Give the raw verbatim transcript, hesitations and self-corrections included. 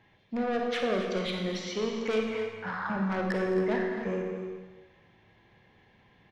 n'abapfobya Jenoside ahamagarira Leta